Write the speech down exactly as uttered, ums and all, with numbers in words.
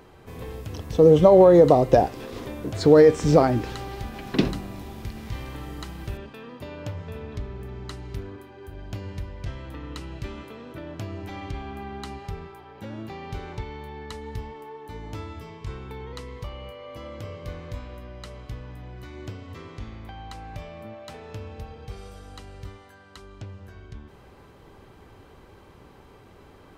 So there's no worry about that. It's the way it's designed.